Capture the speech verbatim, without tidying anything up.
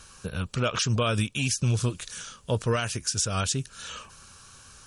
a production by the East Norfolk Operatic Society.